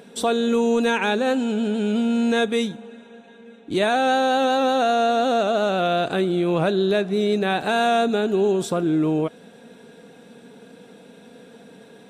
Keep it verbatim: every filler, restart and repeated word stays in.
يصلون على النبي يا أيها الذين آمنوا صلوا